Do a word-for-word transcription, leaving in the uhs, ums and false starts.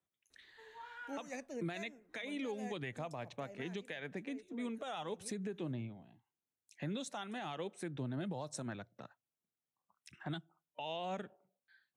अब मैंने कई लोगों को देखा भाजपा के जो कह रहे थे कि अभी उन पर आरोप सिद्ध तो नहीं हुए हैं। हिंदुस्तान में आरोप सिद्ध होने में बहुत समय लगता है, है ना। और